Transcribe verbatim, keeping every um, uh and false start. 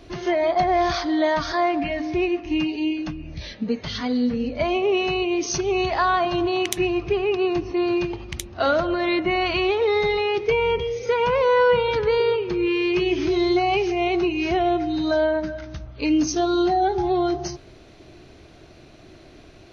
أحلى حاجة فيكي إيه؟ بتحلي أي شيء عينيكي تيجي فيه. قمر ده اللي تتساوي بيه الليالي، يلا إن شاء الله موت.